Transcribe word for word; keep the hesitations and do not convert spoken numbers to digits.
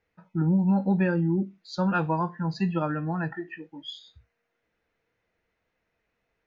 Le mouvement Oberiou semble avoir influencé durablement la culture russe.